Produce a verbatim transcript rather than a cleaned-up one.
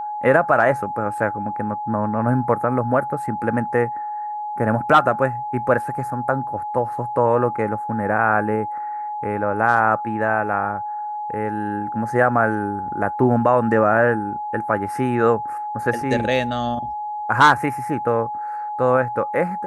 Era para eso, pues, o sea, como que no, no, no nos importan los muertos, simplemente queremos plata, pues, y por eso es que son tan costosos todo lo que los funerales, eh, la lápida, la, el, ¿cómo se llama? El- la tumba donde va el, el fallecido. No sé El si, terreno. ajá, sí, sí, sí, todo, todo esto. Es